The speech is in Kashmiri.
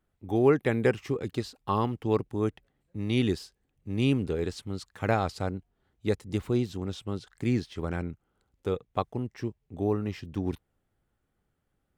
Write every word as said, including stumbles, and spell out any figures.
گول ٹینڈر چھُ أکِس، عام طور پٲٹھۍ نیلِس نیم دٲئرس منٛز کھڑا آسان یتھ دفٲعی زونس منٛز کریز چھِ وَنان، تہٕ پکُن چھُ گول نِش دوٗر۔